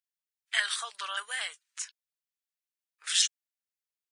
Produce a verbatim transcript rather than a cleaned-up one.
الخضروات.